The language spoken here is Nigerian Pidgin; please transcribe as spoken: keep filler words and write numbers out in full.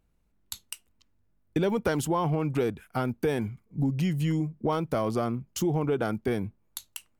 eleven times one hundred ten go give you one thousand two hundred ten.